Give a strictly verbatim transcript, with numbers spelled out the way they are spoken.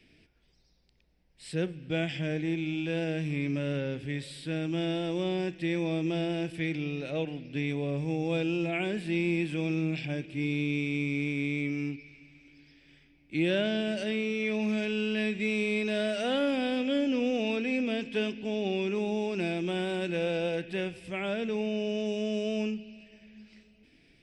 سبح لله ما في السماوات وما في الأرض وهو العزيز الحكيم يا أيها الذين آمنوا لم تقولون ما لا تفعلون